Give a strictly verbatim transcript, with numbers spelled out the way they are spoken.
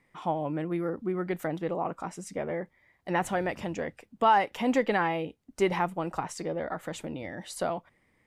home, and we were we were good friends. We had a lot of classes together, and that's how I met Kendrick. But Kendrick and I did have one class together our freshman year. So